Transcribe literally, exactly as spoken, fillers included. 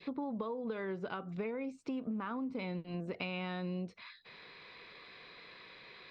multiple boulders up very steep mountains, and